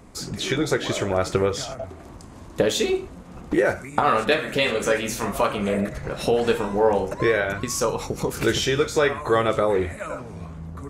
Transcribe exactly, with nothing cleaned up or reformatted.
She looks like she's from Last of Us. Does she? Yeah. I don't know, Deckard Cain looks like he's from fucking a whole different world. Yeah. He's so old. She looks like grown-up Ellie.